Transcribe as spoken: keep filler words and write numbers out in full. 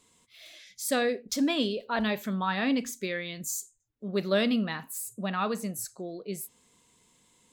So to me, I know from my own experience with learning maths when I was in school is